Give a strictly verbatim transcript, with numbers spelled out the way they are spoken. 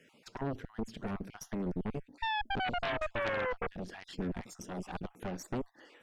only through Instagram first thing in the morning. But if I have a temptation and exercise out first thing,